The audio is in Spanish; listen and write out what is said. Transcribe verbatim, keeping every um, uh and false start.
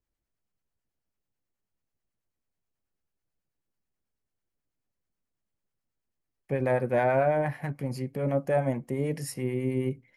Pues la verdad, al principio no te voy a mentir, sí.